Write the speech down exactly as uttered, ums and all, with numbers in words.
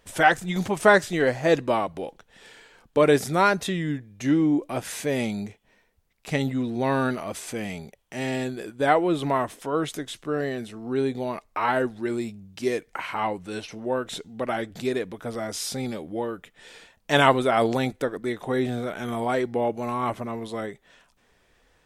Facts, you can put facts in your head about a book, but it's not until you do a thing can you learn a thing. And that was my first experience really going, I really get how this works, but I get it because I've seen it work. And I was, I linked the, the equations and the light bulb went off and I was like,